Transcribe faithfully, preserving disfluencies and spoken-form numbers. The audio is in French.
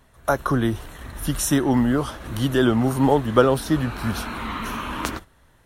Accolés, fixés au mur, guidaient le mouvement du balancier du puits.